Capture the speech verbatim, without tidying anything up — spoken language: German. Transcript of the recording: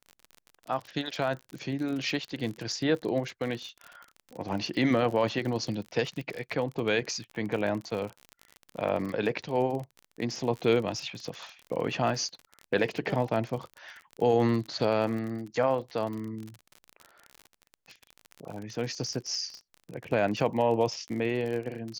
auch vielscheit vielschichtig interessiert. Ursprünglich oder eigentlich immer war ich irgendwo so in der Technikecke unterwegs. Ich bin gelernter ähm, Elektroinstallateur, weiß ich, wie es auf, bei euch heißt. Elektriker halt einfach. Und ähm, ja, dann, äh, wie soll ich das jetzt erklären? Ich habe mal was mehr in